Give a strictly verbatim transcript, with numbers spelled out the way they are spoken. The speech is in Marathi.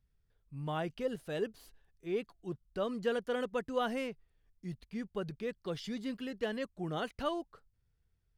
मायकेल फेल्प्स एक उत्तम जलतरणपटू आहे. इतकी पदके कशी जिंकली त्याने कुणास ठाऊक?